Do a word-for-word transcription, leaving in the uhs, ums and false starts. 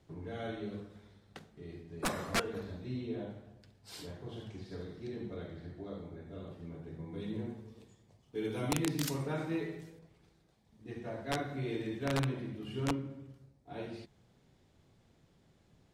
horario, este, las horas al día, las cosas que se requieren para que se pueda completar la firma de este convenio. Pero también es importante destacar que detrás de la institución hay